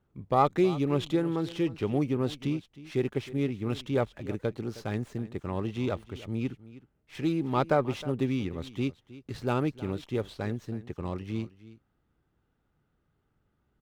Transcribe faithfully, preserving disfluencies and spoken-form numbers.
باقٕے یوٗنیورسِٹیَن منٛز چھےٚ Jammu university, Sher Kashmir university of agricultural science and technology of Kashmir, Shri Mata Vaishno Devi university, Islamic university of science and technology